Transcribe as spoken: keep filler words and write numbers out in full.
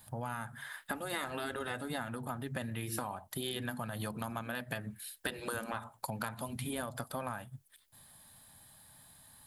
เพราะว่าทำทุกอย่างเลยดูแลทุกอย่างด้วยความที่เป็นรีสอร์ทที่นครนายกเนาะมันไม่ได้เป็นเป็นเมืองหลักของการท่องเที่ยวสักเท่าไหร่